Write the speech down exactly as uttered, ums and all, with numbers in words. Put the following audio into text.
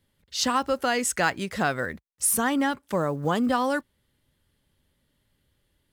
Shopify's got you covered. Sign up for a one dollar